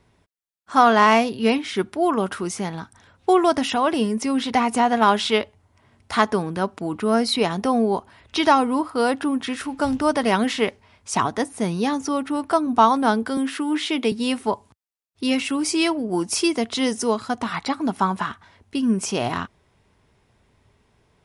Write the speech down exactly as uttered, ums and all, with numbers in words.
后来原始部落出现了，部落的首领就是大家的老师。他懂得捕捉驯养动物，知道如何种植出更多的粮食，晓得怎样做出更保暖更舒适的衣服，也熟悉武器的制作和打仗的方法，并且呀、啊